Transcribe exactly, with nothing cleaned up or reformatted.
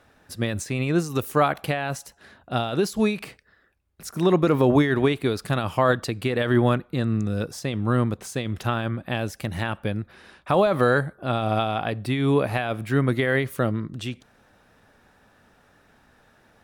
It's Mancini. This is the Frotcast. Uh, this week, it's a little bit of a weird week. It was kind of hard to get everyone in the same room at the same time, as can happen. However, uh, I do have Drew Magary from G.